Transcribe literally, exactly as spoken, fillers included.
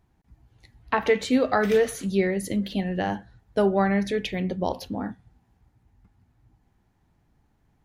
After two arduous years in Canada, the Warners returned to Baltimore.